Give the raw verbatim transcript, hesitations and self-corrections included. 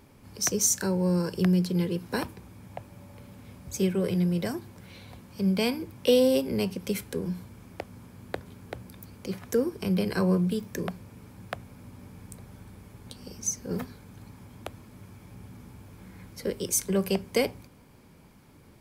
This is our imaginary part, zero in the middle, and then A negative two, negative two, and then our B two. Okay, so so it's located